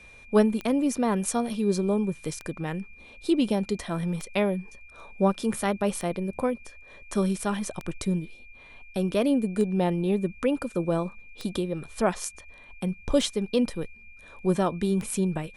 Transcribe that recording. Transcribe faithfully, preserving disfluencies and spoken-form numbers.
When the envious man saw that he was alone with this good man, he began to tell him his errand, walking side by side in the court, till he saw his opportunity, and getting the good man near the brink of the well, he gave him a thrust, and pushed him into it, without being seen by